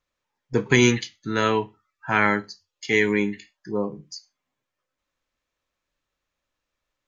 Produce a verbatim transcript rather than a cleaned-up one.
The pink, low, hard, caring, glowed.